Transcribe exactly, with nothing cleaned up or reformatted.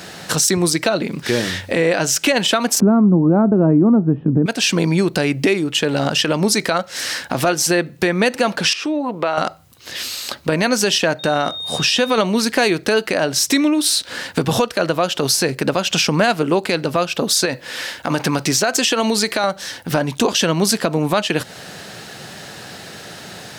יחסים מוזיקליים. כן. אז כן, שם אצלם נורד הרעיון הזה של באמת השמימיות, האידאיות של, ה, של המוזיקה, אבל זה באמת גם קשור ב... בעניין הזה שאתה חושב על המוזיקה יותר כעל סטימולוס ופחות כעל דבר שאתה עושה, כדבר שאתה שומע ולא כעל דבר שאתה עושה. המתמטיזציה של המוזיקה והניתוח של המוזיקה במובן של